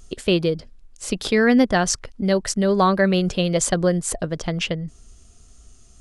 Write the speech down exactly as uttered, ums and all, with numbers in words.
It faded. Secure in the dusk, Noakes no longer maintained a semblance of attention.